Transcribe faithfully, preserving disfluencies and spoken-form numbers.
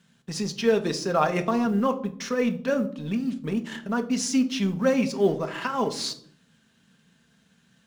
Missus Jervis, said I, if I am not betrayed, don't leave me, and I beseech you raise all the house.